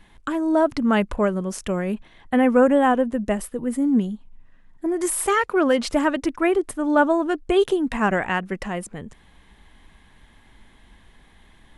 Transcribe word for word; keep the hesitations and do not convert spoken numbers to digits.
I loved my poor little story, and I wrote it out of the best that was in me. And it is sacrilege to have it degraded to the level of a baking powder advertisement.